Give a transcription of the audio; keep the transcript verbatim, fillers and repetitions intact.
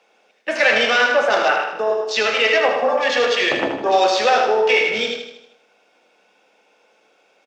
ですからにばんとさんばんどっちを入れてもこの文章中動詞は合計に